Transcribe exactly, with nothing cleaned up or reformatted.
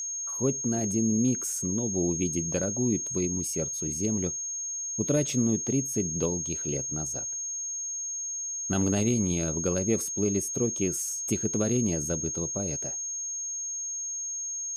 хоть на один миг снова увидеть дорогую твоему сердцу землю, утраченную тридцать долгих лет назад. На мгновение в голове всплыли строки стихотворения забытого поэта.